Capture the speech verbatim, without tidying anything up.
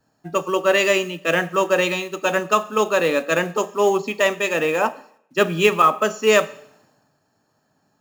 तो फ्लो करेगा ही नहीं, करंट फ्लो करेगा ही नहीं, तो करंट कब फ्लो करेगा? करंट तो फ्लो उसी टाइम पे करेगा जब ये वापस से